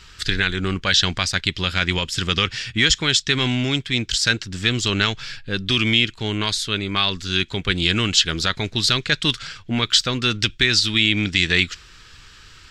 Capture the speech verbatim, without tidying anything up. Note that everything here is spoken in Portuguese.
O veterinário Nuno Paixão passa aqui pela Rádio Observador e hoje com este tema muito interessante, devemos ou não dormir com o nosso animal de companhia. Nuno, chegamos à conclusão que é tudo uma questão de, de peso e medida. E